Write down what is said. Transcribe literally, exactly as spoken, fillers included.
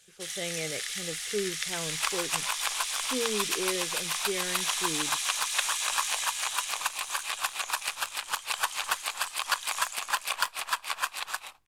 wonderful thing, and it kind of proves how important food is and sharing food.